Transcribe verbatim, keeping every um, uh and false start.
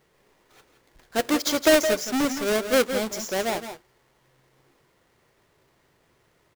А ты вчитайся в смысл и ответь на эти слова.